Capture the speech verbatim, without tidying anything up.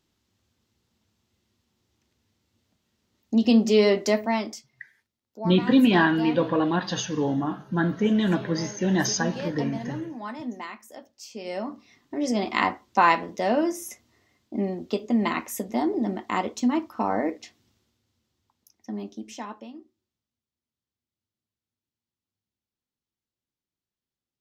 You can do different Nei primi anni dopo la marcia su Roma mantenne una posizione assai prudente. I'm just going to add five of those and get the max of them, and then add it to my cart. So I'm going to keep shopping.